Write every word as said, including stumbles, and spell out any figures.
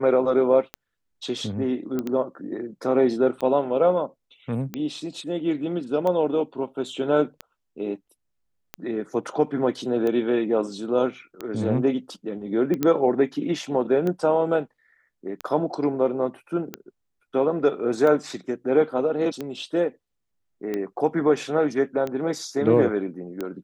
kameraları var, çeşitli uygulama, tarayıcılar falan var ama hı hı. bir işin içine girdiğimiz zaman orada o profesyonel e, e, fotokopi makineleri ve yazıcılar üzerinde hı hı. gittiklerini gördük ve oradaki iş modelinin tamamen e, kamu kurumlarından tutun tutalım da özel şirketlere kadar hepsinin işte e, kopi başına ücretlendirme sistemiyle Doğru. verildiğini gördük.